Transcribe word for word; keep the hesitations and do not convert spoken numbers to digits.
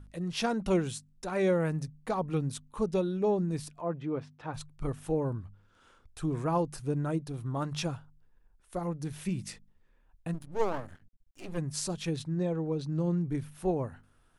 Enchanters, dire and goblins could alone this arduous task perform, to rout the Knight of Mancha, foul defeat, and war, even such as ne'er was known before.